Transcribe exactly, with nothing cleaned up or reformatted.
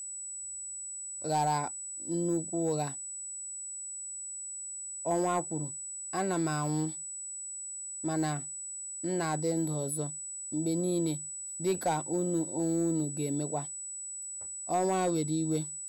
ghara nnukwu ụgha. Ọnwa kwuru, ana m anwụ mana m na-adị ndụ ọzọ mgbe niile dịka unu onwe unu ga-emekwa. Ọnwa were iwe.